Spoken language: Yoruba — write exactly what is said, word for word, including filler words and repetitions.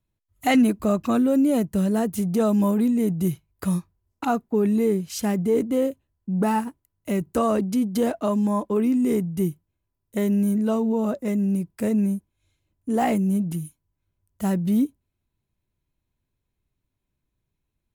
Ẹnì kọ̀ọ̀kan ló ní ẹ̀tọ́ láti jẹ́ ọmọ orílẹ̀-èdè kan. A kò lè ṣàdédé gba ẹ̀tọ́ jíjẹ́ ọmọ orílẹ̀-èdè ẹni lọ́wọ́ ẹnikẹ́ni láì nídìí, tàbí